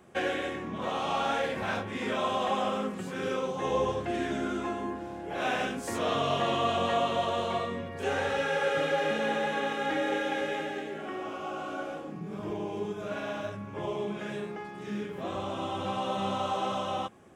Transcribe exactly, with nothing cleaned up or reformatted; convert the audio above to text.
My happy arms will hold you, and someday I'll know that moment divine.